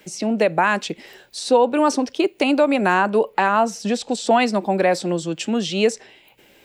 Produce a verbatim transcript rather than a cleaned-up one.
Esse um debate sobre um assunto que tem dominado as discussões no Congresso nos últimos dias,